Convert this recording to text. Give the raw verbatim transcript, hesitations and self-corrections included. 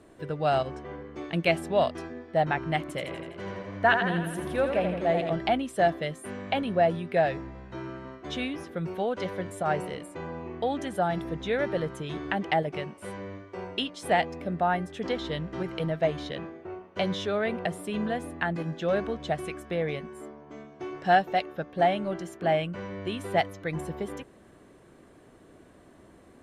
for the world. And guess what? They're magnetic. That means secure gameplay on any surface, anywhere you go. Choose from four different sizes, all designed for durability and elegance. Each set combines tradition with innovation, ensuring a seamless and enjoyable chess experience. Perfect for playing or displaying, these sets bring sophisticated